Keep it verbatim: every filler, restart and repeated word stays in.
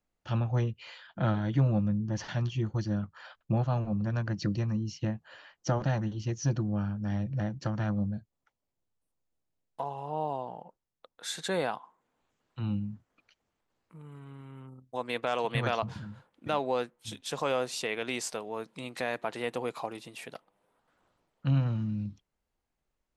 他们会呃用我们的餐具或者模仿我们的那个酒店的一些招待的一些制度啊，来来招待我们。哦，是这样。嗯，嗯，我明白了，我因明白了。为挺嗯那对。我之之后要写一个 list，我应该把这些都会考虑进去的。嗯，